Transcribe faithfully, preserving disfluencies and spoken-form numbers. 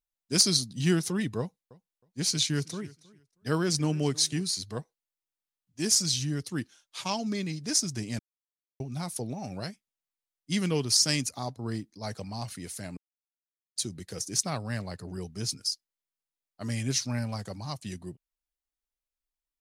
This is year three, bro. This is year three. There is no more excuses, bro. This is year three. How many? This is the end. Not for long, right? Even though the Saints operate like a mafia family too, because it's not ran like a real business. I mean, it's ran like a mafia group.